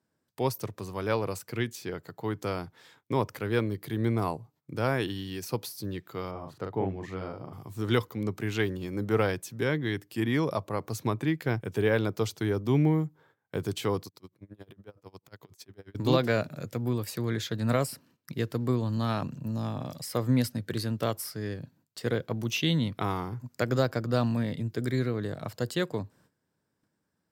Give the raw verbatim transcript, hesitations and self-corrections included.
Постер позволял раскрыть э, какой-то, ну, откровенный криминал, да, и собственник э, в таком уже, э, в легком напряжении набирает тебя, говорит: Кирилл, а про, посмотри-ка, это реально то, что я думаю, это что, тут, тут у меня ребята вот так вот себя ведут. Благо, это было всего лишь один раз, и это было на, на совместной презентации-обучении. А. Тогда, когда мы интегрировали автотеку,